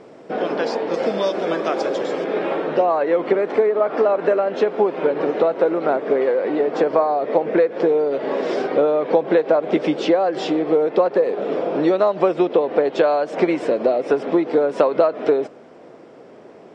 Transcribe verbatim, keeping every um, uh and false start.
Contest, cum comentați acest lucru? Da, eu cred că era clar de la început pentru toată lumea că e, e ceva complet, complet artificial și toate... Eu n-am văzut-o pe cea scrisă, dar să spui că s-au dat...